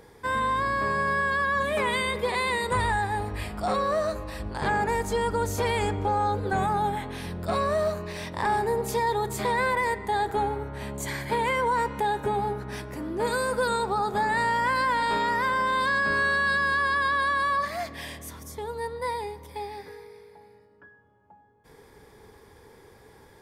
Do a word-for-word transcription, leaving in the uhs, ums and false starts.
주고 싶어 널 꼭 아는 채로 잘했다고 잘해왔다고 그 누구보다 소중한 내게